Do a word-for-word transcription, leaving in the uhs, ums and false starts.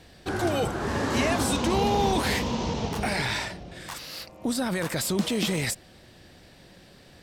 Je vzduch! Uzávierka súťaže je